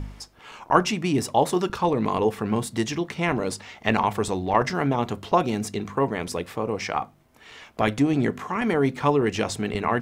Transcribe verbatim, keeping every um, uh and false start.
R G B is also the color model for most digital cameras and offers a larger amount of plugins in programs like Photoshop. By doing your primary color adjustment in R G B,